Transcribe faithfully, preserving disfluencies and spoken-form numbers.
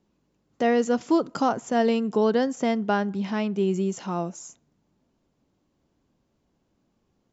there is a food court selling Golden Sand Bun behind Daisy's house